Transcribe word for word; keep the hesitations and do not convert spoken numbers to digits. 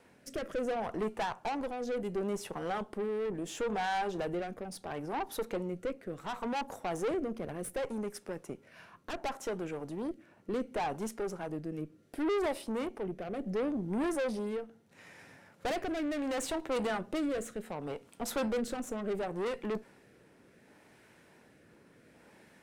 Jusqu'à présent, l'État engrangeait des données sur l'impôt, le chômage, la délinquance par exemple, sauf qu'elles n'étaient que rarement croisées, donc elles restaient inexploitées. À partir d'aujourd'hui, l'État disposera de données plus affinées pour lui permettre de mieux agir. Voilà comment une nomination peut aider un pays à se réformer. On souhaite bonne chance à Henri Verdier. Le